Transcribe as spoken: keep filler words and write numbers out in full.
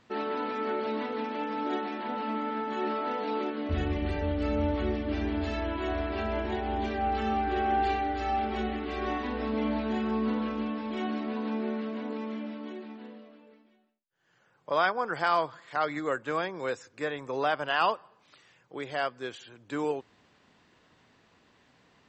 Well, I wonder how, how you are doing with getting the leaven out. We have this dual